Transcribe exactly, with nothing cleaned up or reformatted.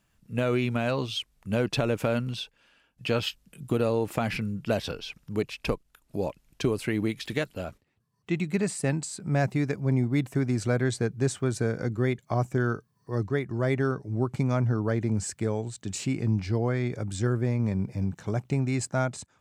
No emails, no telephones, just good old-fashioned letters, which took, what, two or three weeks to get there. Did you get a sense, Matthew, that when you read through these letters that this was a, a great author or a great writer working on her writing skills? Did she enjoy observing and, and collecting these thoughts?